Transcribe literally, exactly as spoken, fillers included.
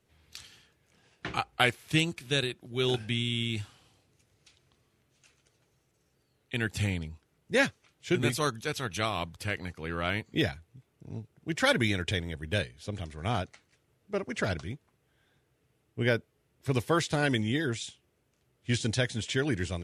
I, I think that it will be entertaining. Yeah, should and be. That's our that's our job, technically, right? Yeah, we try to be entertaining every day. Sometimes we're not, but we try to be. We got, for the first time in years, Houston Texans cheerleaders on